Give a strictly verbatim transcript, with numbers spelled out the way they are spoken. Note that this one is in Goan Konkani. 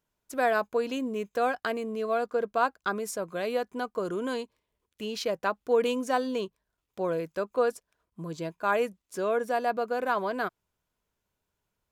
वेळापयलीं नितळ आनी निवळ करपाक आमी सगळे यत्न करूनय तीं शेतां पडींग जाल्लीं पळयतकच म्हजें काळीज जड जाल्याबगर रावना.